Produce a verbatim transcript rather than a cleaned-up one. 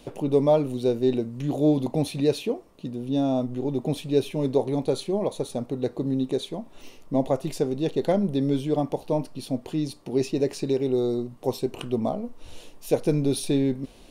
À Prud'Homal, vous avez le bureau de conciliation, qui devient un bureau de conciliation et d'orientation. Alors ça, c'est un peu de la communication. Mais en pratique, ça veut dire qu'il y a quand même des mesures importantes qui sont prises pour essayer d'accélérer le procès prud'homal. Certaines de ces